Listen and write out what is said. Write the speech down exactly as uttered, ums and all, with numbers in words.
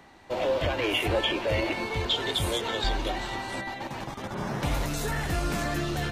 山里许可起飞。许可起飞，可以升降。